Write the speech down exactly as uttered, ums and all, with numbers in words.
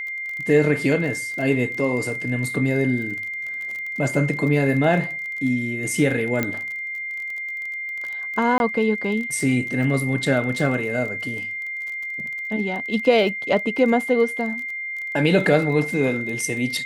Tres regiones, hay de todo, o sea, tenemos comida del, bastante comida de mar y de sierra igual. Ah, ok, ok. Sí, tenemos mucha, mucha variedad aquí. Ah, ya. ¿Y qué? ¿A ti qué más te gusta? A mí lo que más me gusta del, del ceviche